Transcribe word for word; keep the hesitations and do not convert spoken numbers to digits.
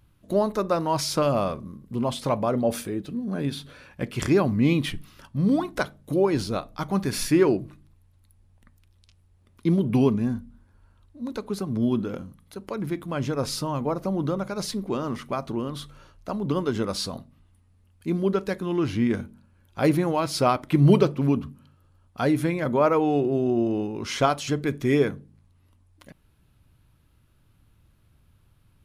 conta da nossa, do nosso trabalho mal feito. Não é isso. É que realmente muita coisa aconteceu e mudou, né? Muita coisa muda. Você pode ver que uma geração agora está mudando a cada cinco anos, quatro anos, está mudando a geração. E muda a tecnologia. Aí vem o WhatsApp, que muda tudo. Aí vem agora o, o Chat G P T.